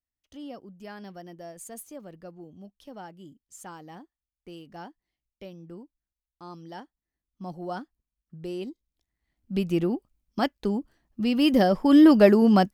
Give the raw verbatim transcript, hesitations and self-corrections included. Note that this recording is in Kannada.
ರಾಷ್ಟ್ರೀಯ ಉದ್ಯಾನವನದ ಸಸ್ಯವರ್ಗವು ಮುಖ್ಯವಾಗಿ ಸಾಲ, ತೇಗ, ಟೆಂಡು, ಆಮ್ಲ, ಮಹುವಾ, ಬೇಲ್, ಬಿದಿರು ಮತ್ತು ವಿವಿಧ ಹುಲ್ಲುಗಳು ಮತ್ತು